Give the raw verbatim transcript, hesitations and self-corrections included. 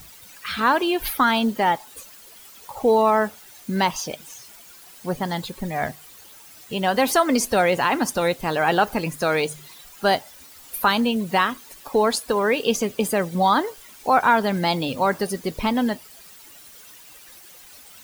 how do you find that core message with an entrepreneur? You know, there's so many stories. I'm a storyteller. I love telling stories, but finding that core story, is it, is there one, or are there many, or does it depend on the